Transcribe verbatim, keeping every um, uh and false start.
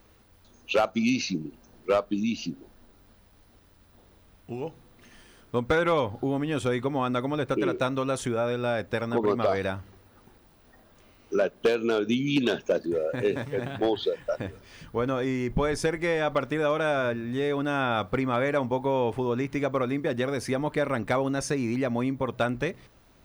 rapidísimo, rapidísimo. Hugo. Don Pedro, Hugo Miñoso, ¿y cómo anda? ¿Cómo le está sí. tratando la ciudad de la eterna primavera? Está? La eterna, divina esta ciudad, es hermosa esta ciudad. Bueno, y puede ser que a partir de ahora llegue una primavera un poco futbolística para Olimpia. Ayer decíamos que arrancaba una seguidilla muy importante